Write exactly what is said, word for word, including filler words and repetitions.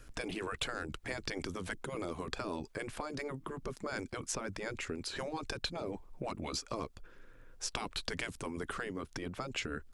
Then he returned, panting, to the Vicuna Hotel and finding a group of men outside the entrance who wanted to know what was up. Stopped to give them the cream of the adventure,